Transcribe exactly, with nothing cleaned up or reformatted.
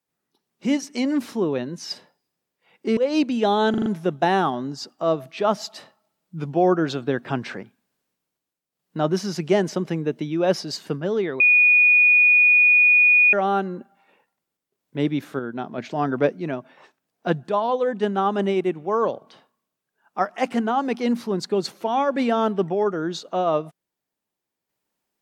His influence is way beyond the bounds of just the borders of their country. Now, this is, again, something that the U S is familiar with. They're on, maybe for not much longer, but, you know, a dollar-denominated world. Our economic influence goes far beyond the borders of